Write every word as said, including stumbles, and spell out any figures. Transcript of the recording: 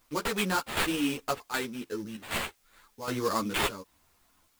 What did we not see of Ivy Elise while you were on the show?